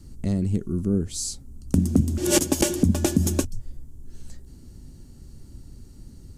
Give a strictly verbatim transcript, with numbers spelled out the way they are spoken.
and hit reverse.